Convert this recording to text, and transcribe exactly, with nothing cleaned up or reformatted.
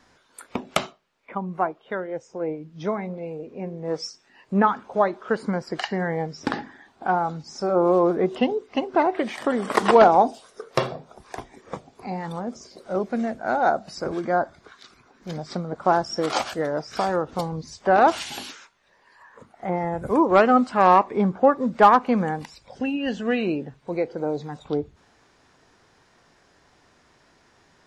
come vicariously join me in this not quite Christmas experience. Um, so it came, came packaged pretty well. And let's open it up. So we got, you know, some of the classic uh, styrofoam stuff. And, ooh, right on top, important documents. Please read. We'll get to those next week.